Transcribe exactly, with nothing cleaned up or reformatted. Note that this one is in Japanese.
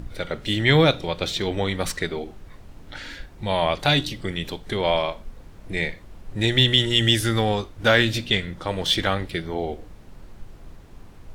だから微妙やと私思いますけど、まあ大輝くんにとってはね、寝耳に水の大事件かもしらんけど、